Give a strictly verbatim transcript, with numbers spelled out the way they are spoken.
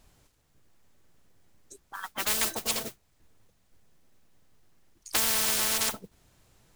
Nah, cara nentuin, eee